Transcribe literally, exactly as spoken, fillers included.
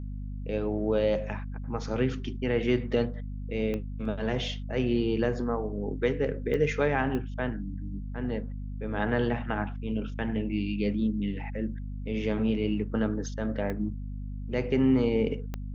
آه، ومصاريف كتيرة جدا، آه، ملهاش أي لازمة، وبعيدة بعيدة شوية عن الفن. الفن بمعناه اللي احنا عارفينه، الفن القديم الحلو الجميل اللي كنا بنستمتع بيه. لكن